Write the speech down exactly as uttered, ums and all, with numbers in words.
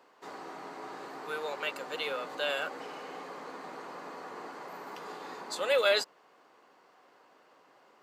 we won't make a video of that. So anyways,